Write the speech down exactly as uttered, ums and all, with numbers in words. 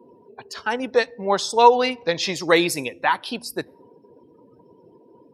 a tiny bit more slowly, then she's raising it. That keeps the